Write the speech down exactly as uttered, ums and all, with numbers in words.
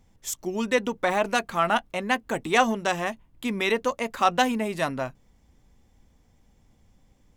School ਦੇ ਦੁਪਹਿਰ ਦਾ ਖਾਣਾ ਇੰਨਾ ਘਟੀਆ ਹੁੰਦਾ ਹੈ ਕਿ ਮੇਰੇ ਤੋਂ ਇਹ ਖਾਧਾ ਹੀ ਨਹੀਂ ਜਾਂਦਾ।